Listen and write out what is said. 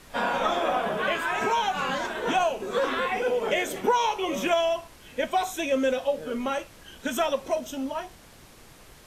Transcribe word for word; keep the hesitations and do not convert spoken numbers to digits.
It's problems. Yo, it's problems, y'all. If I see him in an open mic, because I'll approach him like,